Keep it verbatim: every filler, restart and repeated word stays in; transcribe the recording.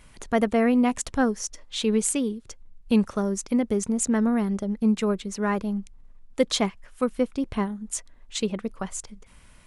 by the very next post she received, enclosed in a business memorandum in George's writing, the check for fifty pounds she had requested.